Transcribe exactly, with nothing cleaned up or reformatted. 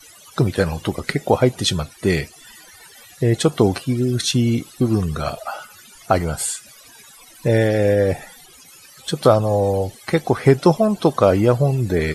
みたいな音が結構入ってしまって、えー、ちょっとお聞き苦しい部分があります。えー、ちょっとあの、結構ヘッドホンとかイヤホンで